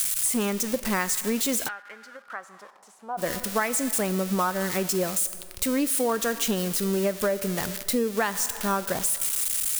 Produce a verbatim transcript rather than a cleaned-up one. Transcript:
His hand to the past reaches up into the present to smother the rising flame of modern ideals, to reforge our chains when we have broken them, to arrest progress.